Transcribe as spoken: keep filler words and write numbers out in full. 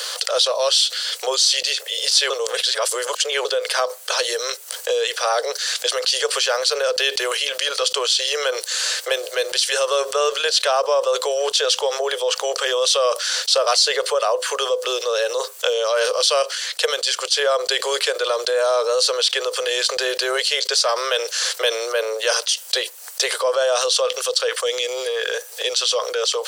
altså også mod City i Theo nu. Vi har den kamp herhjemme øh, i Parken, hvis man kigger på chancerne, og det, det er jo helt vildt at stå og sige, men, men, men hvis vi havde været, været lidt skarpere og været gode til at score mål i vores gode perioder, så, så er jeg ret sikker på, at outputtet var blevet noget andet. Øh, og, og så kan man diskutere, om det er godkendt, eller om det er at redde sig med skindet på næsen. Det, det er jo ikke helt det samme, men, men, men jeg, det, det kan godt være, at jeg havde solgt den for tre point inden, øh, inden sæsonen, der så.